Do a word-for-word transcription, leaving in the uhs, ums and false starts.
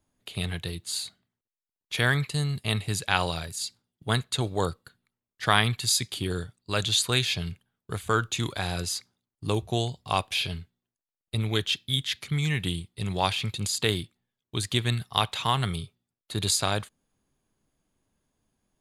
candidates. Charrington and his allies went to work trying to secure legislation referred to as local option, in which each community in Washington state was given autonomy to decide